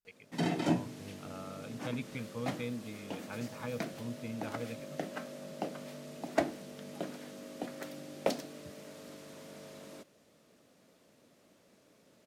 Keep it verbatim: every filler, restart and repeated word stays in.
زي كده. آه، يبقى أنت ليك في الfront end اتعلمت حاجة في الfront end حاجة زي كده؟